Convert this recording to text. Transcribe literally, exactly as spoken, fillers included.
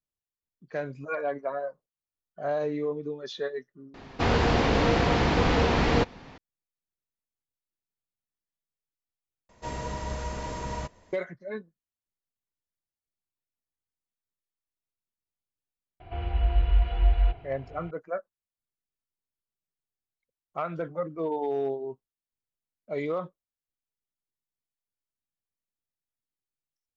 كانت لا يا جدعان. ايوه ميدو مشاكل. جرح تاني. يعني انت عندك، لا، عندك برضو. ايوه.